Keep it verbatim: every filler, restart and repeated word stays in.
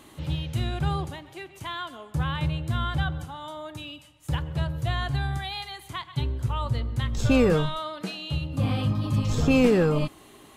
He Doodle went to town riding on a pony, stuck a feather in his hat and called it macaroni. Q. Q.